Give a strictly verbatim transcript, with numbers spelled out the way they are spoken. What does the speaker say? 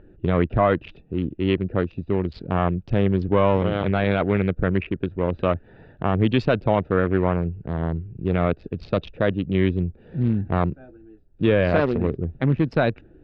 you know, he coached. He, he even coached his daughter's um, team as well, and, wow. and they ended up winning the premiership as well. So um, he just had time for everyone, and um, you know, it's it's such tragic news, and mm. um, yeah, Sadly absolutely. And we should say